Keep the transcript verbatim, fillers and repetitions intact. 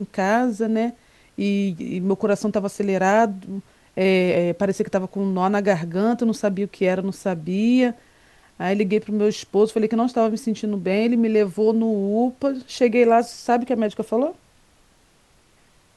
em casa, né? E, e meu coração estava acelerado, é, é, parecia que estava com um nó na garganta, eu não sabia o que era, não sabia. Aí liguei pro meu esposo, falei que não estava me sentindo bem, ele me levou no UPA, cheguei lá, sabe o que a médica falou?